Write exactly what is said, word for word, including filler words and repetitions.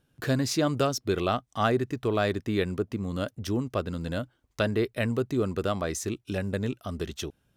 ഘനശ്യാം ദാസ് ബിർള ആയിരത്തി തൊള്ളായിരത്തി എൺപത്തിമൂന്ന് ജൂൺ പതിനൊന്നിന് തന്റെ എൺപത്തിയൊമ്പതാം വയസ്സിൽ ലണ്ടനിൽ അന്തരിച്ചു.